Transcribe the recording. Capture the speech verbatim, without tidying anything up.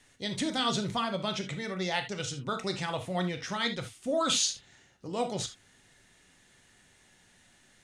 In two thousand five, a bunch of community activists in Berkeley, California tried to force the local